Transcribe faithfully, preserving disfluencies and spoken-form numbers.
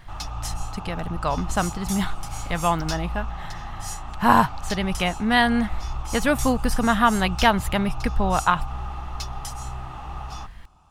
tycker jag väldigt mycket om. Samtidigt som jag är vanemänniska. Ah, så det är mycket. Men jag tror fokus kommer hamna ganska mycket på att